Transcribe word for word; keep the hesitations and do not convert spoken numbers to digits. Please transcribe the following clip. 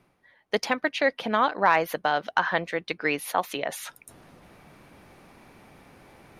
The temperature cannot rise above one hundred degrees Celsius.